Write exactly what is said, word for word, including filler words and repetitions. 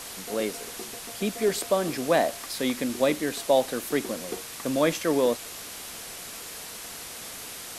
blazes. Keep your sponge wet so you can wipe your spalter frequently. The moisture will